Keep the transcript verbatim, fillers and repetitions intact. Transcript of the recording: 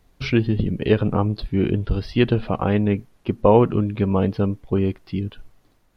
Ausschließlich im Ehrenamt für interessierte Vereine gebaut und gemeinsam projektiert.